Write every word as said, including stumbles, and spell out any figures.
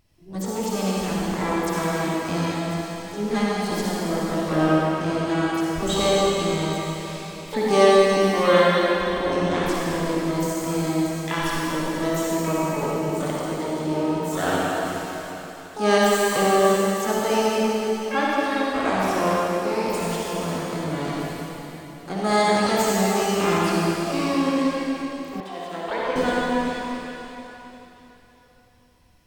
misunderstanding happens all the time, and sometimes you just have to let them go and not push it and forgive before people even ask for forgiveness and ask for forgiveness and go forward and like forgive you. So, yes, it was something hard to learn, but also very essential in life. And then I guess moving on to June, which is my birthday month.